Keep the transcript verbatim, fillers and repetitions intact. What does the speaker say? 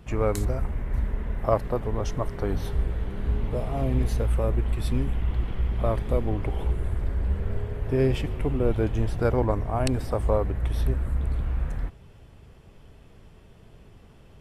civarında parkta dolaşmaktayız. Ve aynı sefa bitkisini parkta bulduk. Değişik türlerde cinsleri olan aynı sefa bitkisi